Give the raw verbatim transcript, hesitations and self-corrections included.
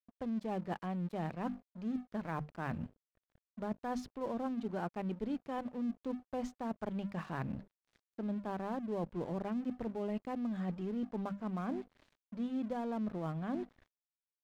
penjagaan jarak diterapkan. Batas sepuluh orang juga akan diberikan untuk pesta pernikahan. Sementara dua puluh orang diperbolehkan menghadiri pemakaman di dalam ruangan